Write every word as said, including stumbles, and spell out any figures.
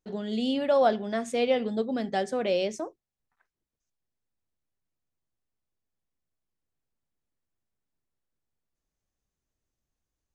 algún libro o alguna serie, algún documental sobre eso?